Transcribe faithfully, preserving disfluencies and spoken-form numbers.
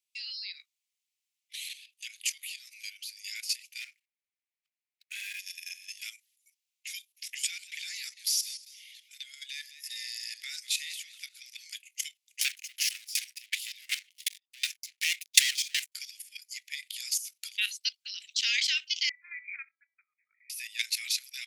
alıyor. Ya çok iyi anlıyorum seni gerçekten. Ee, ya çok güzel bir plan yapmışsın. Hani böyle e, ben şeye çok takıldım ve çok çok çok şanslı tebrik ediyorum. Çarşaf kılıfı, ipek yastık kılıfı. Yastık kılıfı. Çarşaf değil de. İşte yani çarşafı da